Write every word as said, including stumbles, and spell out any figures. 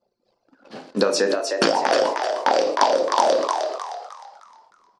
That's it. That's it.